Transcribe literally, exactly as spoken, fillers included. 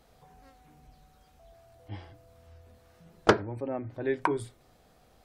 Bon, allez le cause.